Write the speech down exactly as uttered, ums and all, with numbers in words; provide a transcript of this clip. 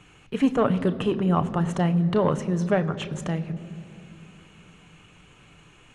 If he thought he could keep me off by staying indoors, he was very much mistaken.